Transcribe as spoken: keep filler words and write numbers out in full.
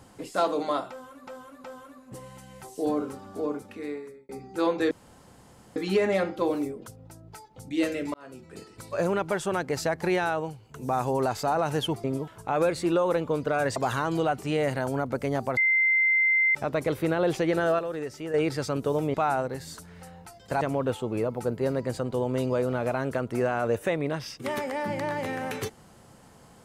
estado mal. Por, porque de donde viene Antonio, viene Manny Pérez. Es una persona que se ha criado bajo las alas de sus pingos, a ver si logra encontrar, bajando la tierra en una pequeña parcela, hasta que al final él se llena de valor y decide irse a Santo Domingo. Padres, trae amor de su vida, porque entiende que en Santo Domingo hay una gran cantidad de féminas. Yeah, yeah, yeah, yeah.